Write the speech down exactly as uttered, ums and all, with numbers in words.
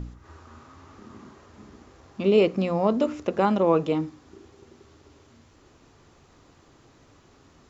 летний отдых в таганроге